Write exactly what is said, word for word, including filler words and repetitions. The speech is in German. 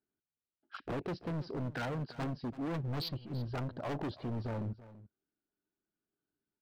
Spätestens um dreiundzwanzig Uhr muss ich in Sankt Augustin sein.